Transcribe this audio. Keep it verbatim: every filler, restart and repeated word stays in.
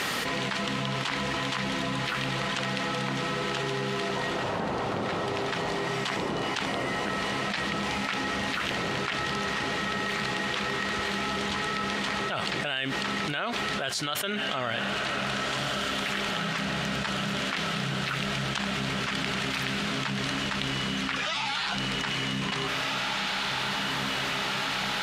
Oh, can I? No? That's nothing? All right.